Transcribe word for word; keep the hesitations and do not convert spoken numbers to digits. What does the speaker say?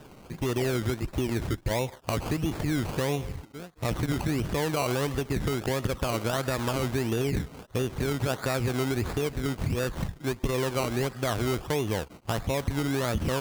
querer o jogo aqui no futebol. Auxílio distribuição, auxílio distribuição da lâmpada que se encontra apagada há mais de um mês em frente à casa número cento e vinte e sete, no prolongamento da rua São João. A falta de iluminação